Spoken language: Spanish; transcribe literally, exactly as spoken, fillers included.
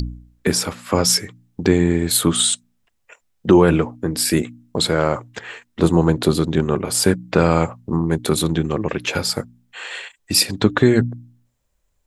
esa fase de sus duelo en sí. O sea, los momentos donde uno lo acepta, momentos donde uno lo rechaza. Y siento que